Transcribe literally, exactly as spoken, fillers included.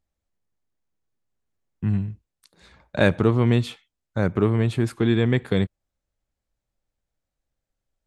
Uhum. É, provavelmente, é, provavelmente eu escolheria mecânica.